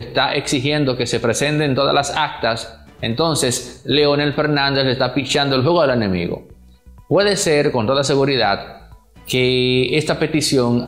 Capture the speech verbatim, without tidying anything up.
está exigiendo que se presenten todas las actas, entonces Leonel Fernández le está pichando el juego al enemigo. Puede ser con toda seguridad que esta petición